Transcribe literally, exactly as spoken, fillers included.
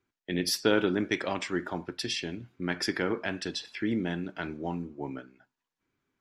In its third Olympic archery competition, Mexico entered three men and one woman.